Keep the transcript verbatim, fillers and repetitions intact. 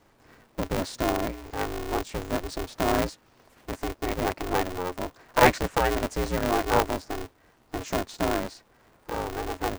will be a story. And once you've written some stories, you think maybe I can write a novel. I actually find that it's easier to write novels than, than short stories. Um, and I've had